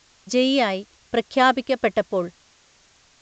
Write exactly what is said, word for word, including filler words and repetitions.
JEE ആയി പ്രഖ്യാപിക്കപ്പെട്ടപ്പോൾ